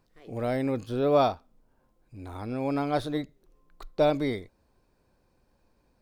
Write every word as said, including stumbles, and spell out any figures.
俺の図は何を流して食ったんび。